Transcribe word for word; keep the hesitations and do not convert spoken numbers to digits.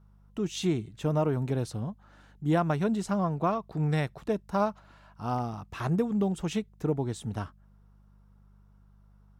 뚜 씨 전화로 연결해서 미얀마 현지 상황과 국내 쿠데타 아, 반대운동 소식 들어보겠습니다.